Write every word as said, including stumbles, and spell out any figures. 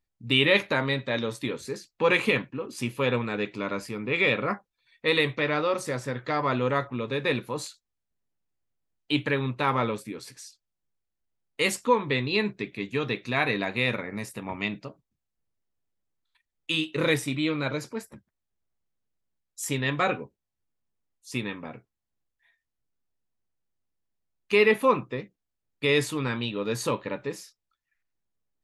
directamente a los dioses. Por ejemplo, si fuera una declaración de guerra, el emperador se acercaba al oráculo de Delfos y preguntaba a los dioses: ¿es conveniente que yo declare la guerra en este momento? Y recibía una respuesta. Sin embargo, sin embargo, Querefonte, que es un amigo de Sócrates,